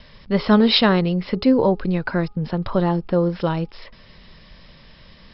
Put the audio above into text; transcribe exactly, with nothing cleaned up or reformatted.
The sun is shining, so do open your curtains and put out those lights.